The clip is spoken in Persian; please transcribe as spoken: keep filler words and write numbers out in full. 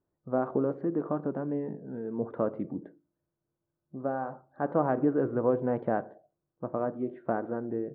و خلاصه دکارت آدم محتاطی بود و حتی هرگز ازدواج نکرد و فقط یک فرزند